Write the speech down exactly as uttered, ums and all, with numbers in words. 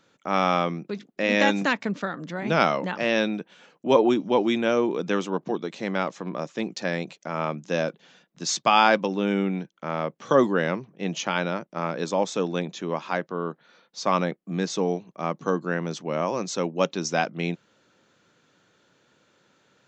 Um, Which, and that's not confirmed, right? No. no. And what we what we know, there was a report that came out from a think tank um, that the spy balloon uh, program in China uh, is also linked to a hypersonic missile uh, program as well. And so what does that mean?